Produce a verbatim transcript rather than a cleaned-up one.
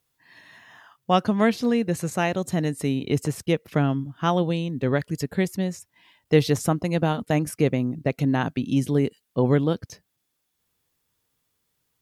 While commercially, the societal tendency is to skip from Halloween directly to Christmas, there's just something about Thanksgiving that cannot be easily overlooked.